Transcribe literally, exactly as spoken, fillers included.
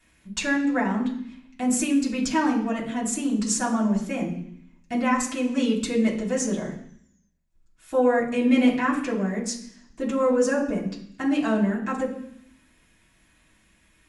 turned round, and seemed to be telling what it had seen to someone within, and asking leave to admit the visitor. For a minute afterwards, the door was opened, and the owner of the